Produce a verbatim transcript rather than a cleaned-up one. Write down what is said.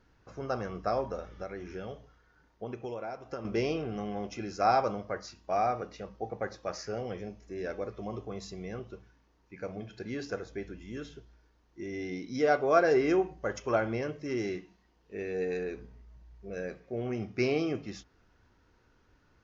fundamental da, da região, onde Colorado também não, não utilizava, não participava, tinha pouca participação. A gente agora tomando conhecimento fica muito triste a respeito disso. E, e agora eu, particularmente, é, é, com o empenho que